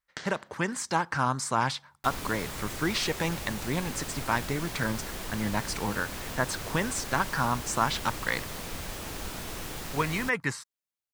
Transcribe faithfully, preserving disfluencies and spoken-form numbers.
Hit up quince.com slash upgrade for free shipping and three sixty-five day returns on your next order. That's quince.com slash upgrade. When you make this...